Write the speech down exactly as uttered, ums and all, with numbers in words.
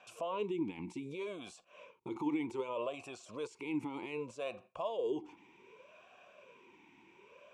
finding them to use. According to our latest Risk Info N Z poll,